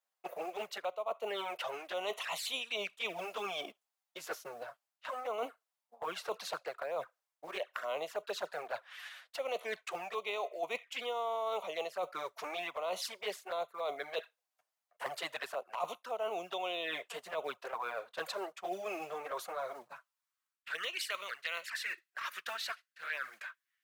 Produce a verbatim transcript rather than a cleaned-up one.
공동체가 떠받드는 경전을 다시 읽기 운동이 있었습니다. 혁명은 어디서부터 시작될까요? 우리 안에서부터 시작됩니다. 최근에 그 종교개혁 오백 주년 관련해서 그 국민일보나 씨비에스나 그 몇몇 단체들에서 나부터라는 운동을 개진하고 있더라고요. 전 참 좋은 운동이라고 생각합니다. 변혁의 시작은 언제나 사실 나부터 시작되어야 합니다.